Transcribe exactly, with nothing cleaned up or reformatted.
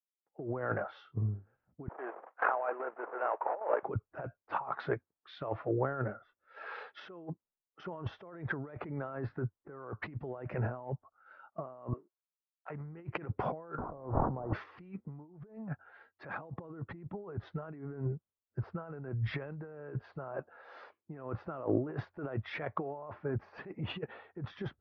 awareness, mm. which is how I lived as an alcoholic, with that toxic self-awareness. So, so I'm starting to recognize that there are people I can help. Um, I make it a part of my feet moving to help other people. It's not even, it's not an agenda. It's not, you know, it's not a list that I check off. It's, it's just